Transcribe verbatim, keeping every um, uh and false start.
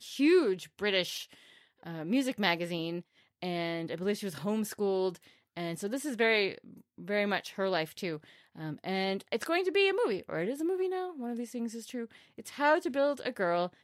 huge British uh, music magazine, and I believe she was homeschooled. And so this is very, very much her life too. Um, and it's going to be a movie, or it is a movie now. One of these things is true. It's How to Build a Girl